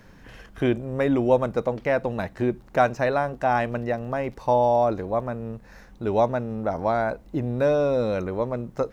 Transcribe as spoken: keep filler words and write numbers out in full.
คือไม่รู้ว่ามันจะต้องแก้ตรงไหนคือการใช้ร่างกายมันยังไม่พอหรือว่ามันหรือว่ามันแบบว่าอินเนอร์หรือว่ามัน